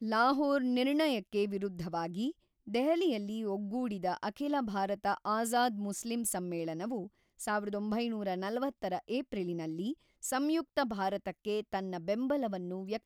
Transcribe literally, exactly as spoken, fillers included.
ಲಾಹೋರ್ ನಿರ್ಣಯಕ್ಕೆ ವಿರುದ್ಧವಾಗಿ ದೆಹಲಿಯಲ್ಲಿ ಒಗ್ಗೂಡಿದ ಅಖಿಲ ಭಾರತ ಆಜಾದ್ ಮುಸ್ಲಿಂ ಸಮ್ಮೇಳನವು ಸಾವಿರದ ಒಂಬೈನೂರ ನಲವತ್ತರ ಏಪ್ರಿಲಿನಲ್ಲಿ ಸಂಯುಕ್ತ ಭಾರತಕ್ಕೆ ತನ್ನ ಬೆಂಬಲವನ್ನು ವ್ಯಕ್ತಪಡಿಸಿತು.